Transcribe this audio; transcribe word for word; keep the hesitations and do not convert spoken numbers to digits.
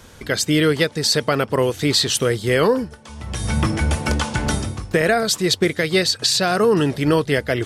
Δικαστήριο για τις επαναπροωθήσεις στο Αιγαίο. Τεράστιες πυρκαγιές σαρώνουν τη Νότια Καλιφόρνια.